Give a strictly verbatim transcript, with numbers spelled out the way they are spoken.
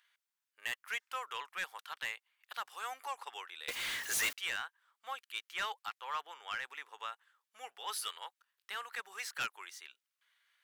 নেতৃত্বৰ দলটোৱে হঠাতে এটা ভয়ংকৰ খবৰ দিলে যেতিয়া মই কেতিয়াও আঁতৰাব নোৱাৰে বুলি ভবা মোৰ বছজনক তেওঁলোকে বহিষ্কাৰ কৰিছিল।